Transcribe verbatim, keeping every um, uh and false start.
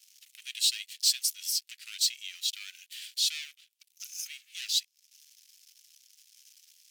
let me just say, since this, the current C E O started. So, I mean, yes.